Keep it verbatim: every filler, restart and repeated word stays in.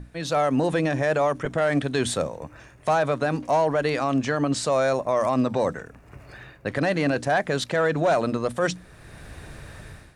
Armies are moving ahead or preparing to do so, five of them already on German soil or on the border. The Canadian attack has carried well into the first